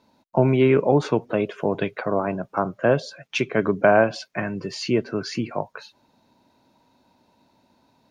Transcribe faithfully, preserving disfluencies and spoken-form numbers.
O'Meal also played for the Carolina Panthers, Chicago Bears, and the Seattle Seahawks.